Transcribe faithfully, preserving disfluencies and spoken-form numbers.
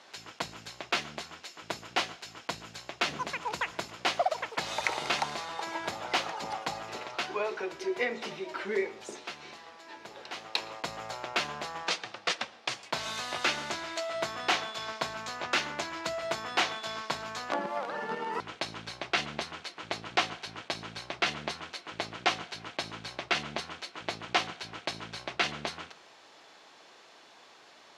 Welcome to M T V Cribs.